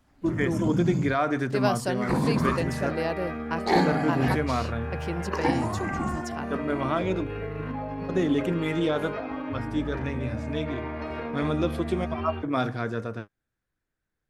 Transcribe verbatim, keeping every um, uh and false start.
Okay, så det det gratis det, det var sådan de fleste danskere lærte at kende tilbage i to tusind og tretten. जब मैं वहाँ गया तो पता है लेकिन मेरी आदत मस्ती करने की हंसने की मैं मतलब सोचे मैं वहाँ पे मार खा जाता था